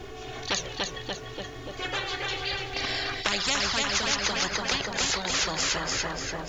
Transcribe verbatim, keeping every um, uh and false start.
А я хочу